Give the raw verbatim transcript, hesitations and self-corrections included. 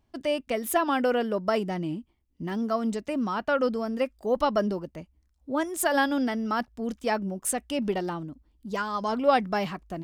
ಜೊತೆ ಕೆಲ್ಸ ಮಾಡೋರಲ್ಲೊಬ್ಬ ಇದಾನೆ, ನಂಗ್ ಅವ್ನ್ ಜೊತೆ ಮಾತಾಡೋದು ಅಂದ್ರೆ ಕೋಪ ಬಂದೋಗತ್ತೆ. ಒಂದ್ಸಲನೂ ನನ್ ಮಾತ್ ಪೂರ್ತಿಯಾಗ್ ಮುಗ್ಸಕ್ಕೇ ಬಿಡಲ್ಲ ಅವ್ನು, ಯಾವಾಗ್ಲೂ ಅಡ್ಡಬಾಯ್ ಹಾಕ್ತಾನೆ.